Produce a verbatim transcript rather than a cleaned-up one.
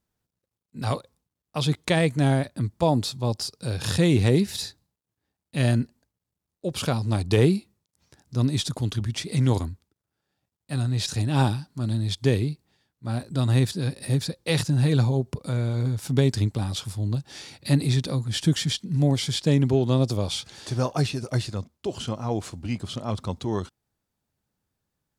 Nou, als ik kijk naar een pand wat uh, G heeft en opschaalt naar D, dan is de contributie enorm. En dan is het geen A, maar dan is het D. Maar dan heeft, uh, heeft er echt een hele hoop uh, verbetering plaatsgevonden. En is het ook een stuk more sustainable dan het was. Terwijl als je, als je dan toch zo'n oude fabriek of zo'n oud kantoor